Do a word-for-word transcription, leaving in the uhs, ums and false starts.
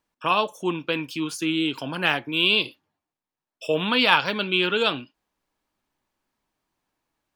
เพราะคุณเป็น คิว ซี ของแผนกนี้ผมไม่อยากให้มันมีเรื่อง